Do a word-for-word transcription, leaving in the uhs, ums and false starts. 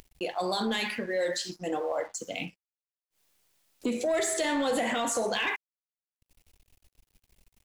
Alumni Career Achievement Award today. Before STEM was a household act,